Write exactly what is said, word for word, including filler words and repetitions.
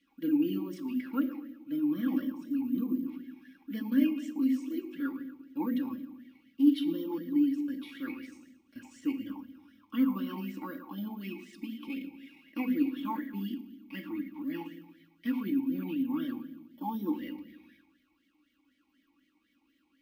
The meals we cook, the miles we move, the nights we sleep through or don't. Each moment leaves a trace, a signal. Our bodies are always speaking. Every heartbeat, every breath, every morning run, all of it.